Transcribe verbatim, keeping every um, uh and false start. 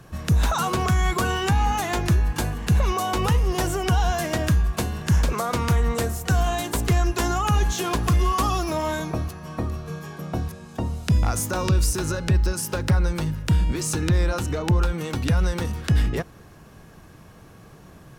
А мы гуляем, мама не знает, мама не знает, с кем ты ночью под луной. А столы все забиты стаканами, веселей разговорами пьяными. Я